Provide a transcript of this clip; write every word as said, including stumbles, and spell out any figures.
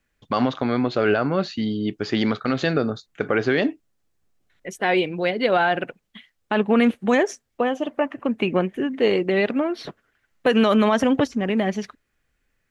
Vamos, comemos, hablamos y pues seguimos conociéndonos. ¿Te parece bien? Está bien, voy a llevar alguna, inf- voy a, s- voy a ser franca contigo antes de, de vernos. Pues no, no va a ser un cuestionario ni nada, es